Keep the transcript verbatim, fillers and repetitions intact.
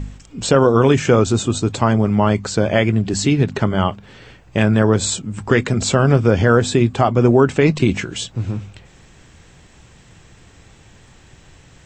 several early shows, this was the time when Mike's uh, Agony and Deceit had come out, and there was great concern of the heresy taught by the Word Faith teachers. Mm-hmm.